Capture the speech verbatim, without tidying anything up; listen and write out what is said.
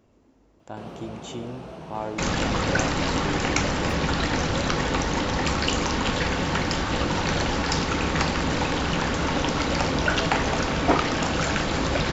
Tan Kim Ching, Harichandra and David Lee.